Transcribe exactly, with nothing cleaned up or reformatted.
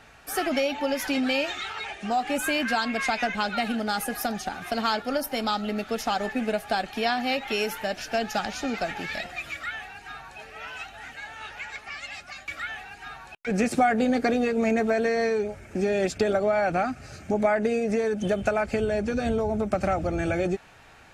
को देख police team ने मौके से जान बचाकर भागना ही मुनासिब समझा। फिलहाल पुलिस ने मामले में कुछ आरोपी गिरफ्तार किया है, केस दर्ज कर जांच शुरू कर दी है। जिस पार्टी ने करीब एक महीने पहले जो स्टे लगवाया था, वो पार्टी जब तलाक खेल रहे थे तो इन लोगों पे पथराव करने लगे।